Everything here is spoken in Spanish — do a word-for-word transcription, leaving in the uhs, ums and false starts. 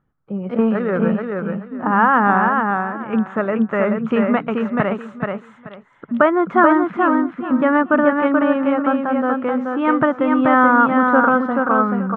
Eh, sí, hay bebé, hay bebé. Ah, ah excelente. excelente. Chisme, chisme express. Bueno, chavos, bueno, en fin, yo me acuerdo yo que él me iba contando que él siempre tenía mucho roce con,